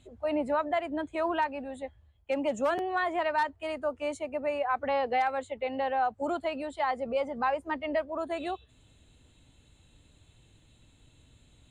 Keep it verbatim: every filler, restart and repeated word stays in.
કોઈની જવાબદારી જ નથી એવું લાગી રહ્યું છે? કેમ કે ઝોનમાં જયારે વાત કરી તો કે છે કે ભાઈ આપણે ગયા વર્ષે ટેન્ડર પૂરું થઈ ગયું છે, આજે બે હજાર બાવીસ માં ટેન્ડર પૂરું થઈ ગયું,